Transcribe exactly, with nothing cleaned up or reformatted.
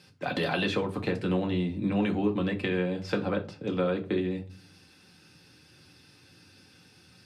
Ja, det er aldrig sjovt at få kastet nogen i, nogen i hovedet, man ikke øh, selv har valgt, eller ikke vil,